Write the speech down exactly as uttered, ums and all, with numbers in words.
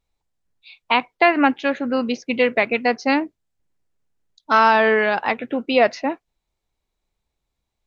একটা মাত্র শুধু বিস্কিটের প্যাকেট আছে, আর একটা টুপি আছে।